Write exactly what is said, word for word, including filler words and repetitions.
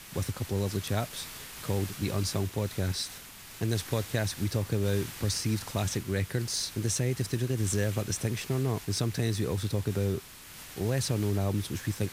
with a couple of lovely chaps called The Unsung Podcast. In this podcast, we talk about perceived classic records and decide if they really deserve that distinction or not. And sometimes we also talk about lesser known albums which we think